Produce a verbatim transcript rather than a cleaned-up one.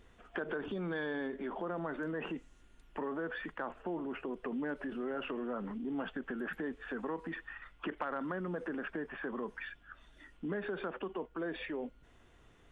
Καταρχήν, η χώρα μας δεν έχει προοδεύσει καθόλου στο τομέα της δωρεάς οργάνων. Είμαστε τελευταίοι της Ευρώπης και παραμένουμε τελευταίοι της Ευρώπης. Μέσα σε αυτό το πλαίσιο